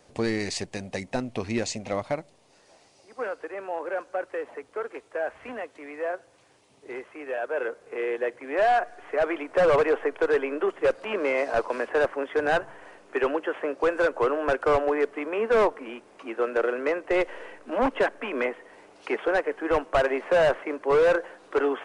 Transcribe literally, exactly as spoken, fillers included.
Después de setenta y tantos días sin trabajar. Y bueno, tenemos gran parte del sector que está sin actividad. Es decir, a ver, eh, la actividad se ha habilitado a varios sectores de la industria pyme a comenzar a funcionar, pero muchos se encuentran con un mercado muy deprimido y, y donde realmente muchas pymes, que son las que estuvieron paralizadas sin poder producir